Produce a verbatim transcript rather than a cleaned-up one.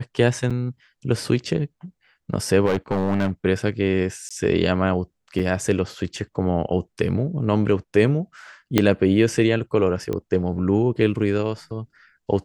que hacen los switches. No sé, pues hay como una empresa que se llama, Au- que hace los switches como Outemu, nombre Outemu, y el apellido sería el color, así Outemu Blue, que es el ruidoso,